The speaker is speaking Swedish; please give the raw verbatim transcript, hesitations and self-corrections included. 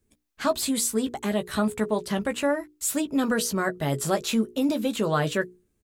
Helps you sleep at a comfortable temperature? Sleep Number smart beds let you individualize your